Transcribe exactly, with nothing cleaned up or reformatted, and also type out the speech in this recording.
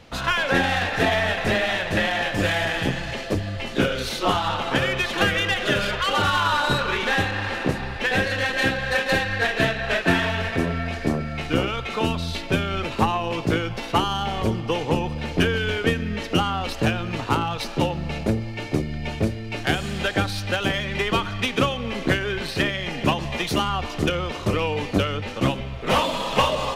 De grote trom.